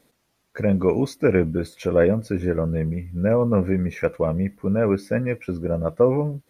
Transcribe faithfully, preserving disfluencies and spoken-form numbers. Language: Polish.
Kręgouste ryby strzelające zielonymi, neonowymi światłami płynęły sennie przez Granatową